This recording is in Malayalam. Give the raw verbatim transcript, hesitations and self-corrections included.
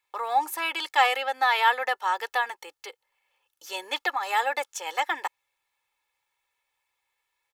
റോങ് സൈഡിൽ കയറി വന്ന അയാളുടെ ഭാഗത്താണ് തെറ്റ്. എന്നിട്ടും അയാളുടെ ചെല കണ്ട